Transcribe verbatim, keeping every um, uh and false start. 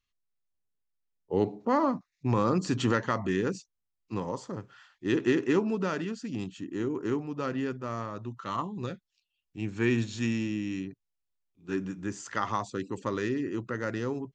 Opa, mano, se tiver cabeça, nossa, eu, eu, eu mudaria o seguinte, eu, eu mudaria da, do carro, né? Em vez de, de- de- desses carraços aí que eu falei, eu pegaria o